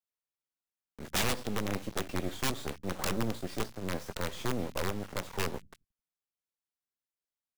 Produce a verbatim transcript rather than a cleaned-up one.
Для того, чтобы найти такие ресурсы, необходимо существенное сокращение военных расходов.